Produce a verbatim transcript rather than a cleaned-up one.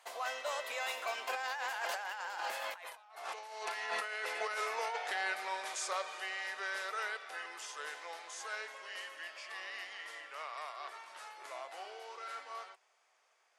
Quando ti ho incontrata hai fatto di me quello che non sa vivere più se non sei qui vicina. L'amore